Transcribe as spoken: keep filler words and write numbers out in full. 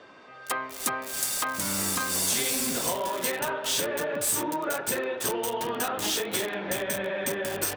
جین‌های نقش صورت تو نقشه